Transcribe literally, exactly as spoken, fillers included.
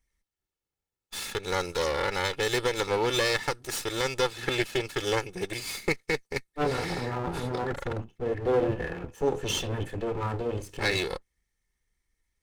فنلندا. انا غالبا لما بقول لاي حد في فنلندا بيقول لي فين فنلندا دي. لا لا، أنا أنا عارفهم في دول فوق في الشمال، في دول مع دول اسكندنافيا. ايوه.